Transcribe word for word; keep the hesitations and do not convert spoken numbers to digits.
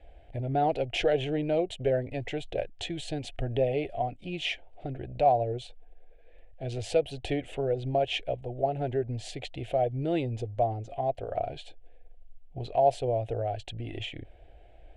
An amount of Treasury notes bearing interest at two cents per day on each one hundred dollars as a substitute for as much of the one hundred sixty-five millions of bonds authorized was also authorized to be issued.